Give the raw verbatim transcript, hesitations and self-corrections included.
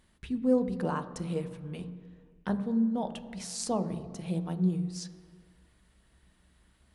You will be glad to hear from me, and will not be sorry to hear my news.